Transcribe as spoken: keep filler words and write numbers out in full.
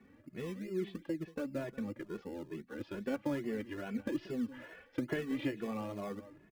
maybe we should take a step back and look at this a little deeper. So definitely agree with you, Ren. There's some, some crazy shit going on in orbit.